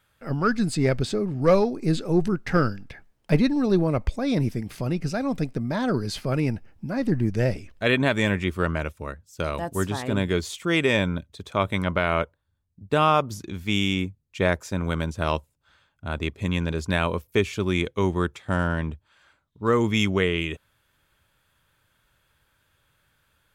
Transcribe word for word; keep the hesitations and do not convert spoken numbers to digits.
Emergency episode, Roe is overturned. I didn't really want to play anything funny because I don't think the matter is funny, and neither do they. I didn't have the energy for a metaphor, so That's we're just going to go straight in to talking about Dobbs v. Jackson Women's Health, uh, the opinion that is now officially overturned, Roe v. Wade.